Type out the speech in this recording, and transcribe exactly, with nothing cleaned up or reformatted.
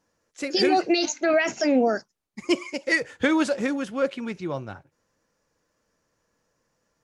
Teamwork makes the wrestling work. who was who was working with you on that?